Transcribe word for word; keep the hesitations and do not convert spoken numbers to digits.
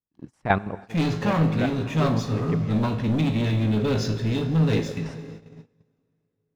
sen också... She is currently the Chancellor of the Multimedia University of Malaysia.